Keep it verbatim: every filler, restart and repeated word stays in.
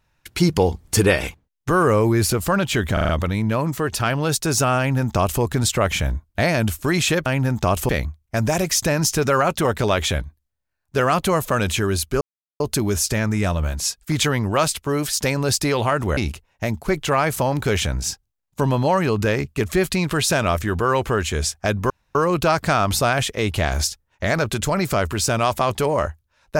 people today. Burrow is a furniture company known for timeless design and thoughtful construction, and free shipping and thoughtful shipping. And that extends to their outdoor collection. Their outdoor furniture is built to withstand the elements, featuring rust-proof stainless steel hardware and quick-dry foam cushions. For Memorial Day, get fifteen percent off your Burrow purchase at burrow dot com slash A cast and up to twenty-five percent off outdoor.